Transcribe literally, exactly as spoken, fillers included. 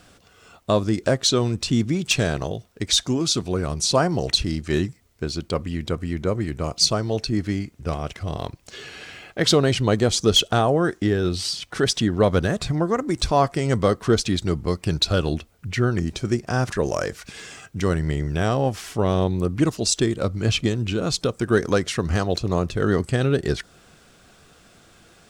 of the X-Zone T V channel exclusively on SimulTV. Visit w w w dot simul t v dot com. Exonation, my guest this hour is Christy Robinette, and we're going to be talking about Christy's new book entitled Journey to the Afterlife. Joining me now from the beautiful state of Michigan, just up the Great Lakes from Hamilton, Ontario, Canada, is